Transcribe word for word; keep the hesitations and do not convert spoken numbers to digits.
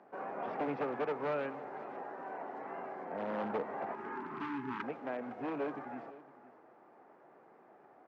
Just giving himself a bit of room. And his nickname Zulu because he's